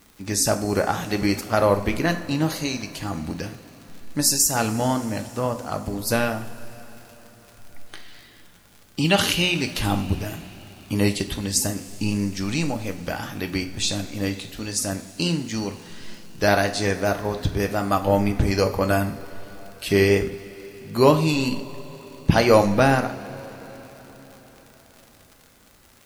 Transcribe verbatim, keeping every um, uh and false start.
که صبور اهل بیت قرار بگیرن اینا خیلی کم بودن، مثل سلمان، مقداد، ابوذر، اینا خیلی کم بودن. اینایی که تونستن اینجوری محب اهل بیت بشن، اینایی که تونستن اینجور درجه و رتبه و مقامی پیدا کنن که گاهی پیامبر